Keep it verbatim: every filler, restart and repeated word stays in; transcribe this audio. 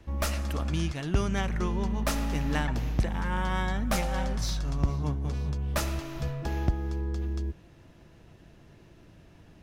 Tu amiga lo narró en la montaña al sol.